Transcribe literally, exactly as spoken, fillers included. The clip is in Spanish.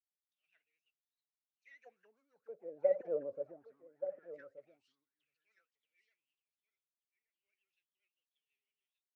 Rápido nos hacemos, rápido nos hacemos.